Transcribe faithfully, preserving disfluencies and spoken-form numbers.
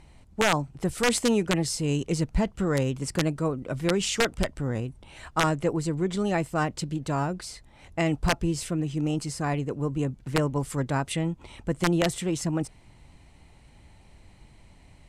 Well, the first thing you're going to see is a pet parade that's going to go, a very short pet parade uh, that was originally, I thought, to be dogs and puppies from the Humane Society that will be available for adoption. But then yesterday someone